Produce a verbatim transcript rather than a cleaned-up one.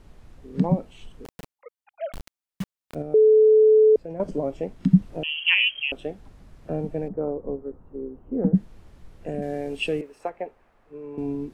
launched. Uh, so now it's launching. Uh, launching. I'm going to go over to here and show you the second um,